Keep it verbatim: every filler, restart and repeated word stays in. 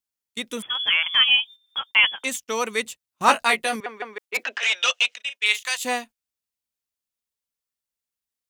ਕੀ ਤੁਸੀਂ ਇਸ ਸਟੋਰ ਵਿੱਚ ਹਰ ਆਈਟਮ ਇੱਕ ਖ਼ਰੀਦੋ ਇੱਕ ਦੀ ਪੇਸ਼ਕਸ਼ ਹੈ?